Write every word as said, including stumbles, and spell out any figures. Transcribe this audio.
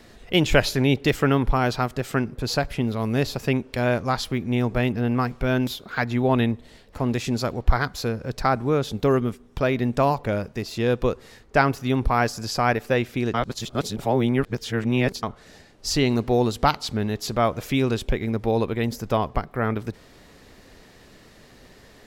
Interestingly, different umpires have different perceptions on this. I think uh, last week Neil Bainton and Mike Burns had you on in conditions that were perhaps a, a tad worse, and Durham have played in darker this year, but down to the umpires to decide if they feel it. Following your now, seeing the ball as batsmen, it's about the fielders picking the ball up against the dark background of the